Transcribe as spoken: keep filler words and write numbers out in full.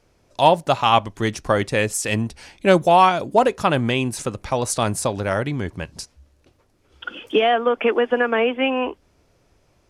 of the Harbour Bridge protests and, you know, why what it kind of means for the Palestine solidarity movement. Yeah, look, it was an amazing